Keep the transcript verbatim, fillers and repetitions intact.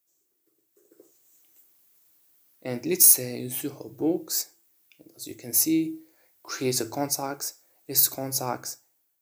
And let's say Suho Books, as you can see, create a contacts, this contacts